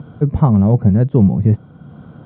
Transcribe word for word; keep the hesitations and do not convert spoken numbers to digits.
会胖，然后可能在做某些